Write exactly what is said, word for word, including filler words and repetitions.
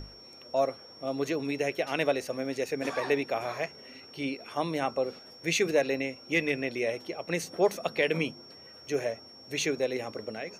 और मुझे उम्मीद है कि आने वाले समय में, जैसे मैंने पहले भी कहा है, कि हम यहाँ पर विश्वविद्यालय ने ये निर्णय लिया है कि अपनी स्पोर्ट्स अकेडमी जो है विश्वविद्यालय यहाँ पर बनाएगा।